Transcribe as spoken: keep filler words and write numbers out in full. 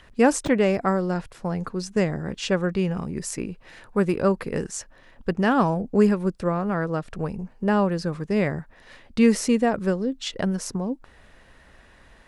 Yesterday our left flank was there at Shevardino, you see, where the oak is. But now we have withdrawn our left wing. Now it is over there. Do you see that village and the smoke?